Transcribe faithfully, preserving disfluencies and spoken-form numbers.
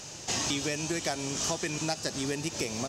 อีเวนต์ด้วยกันเขาเป็นนักจัดอีเวนต์ที่เก่ง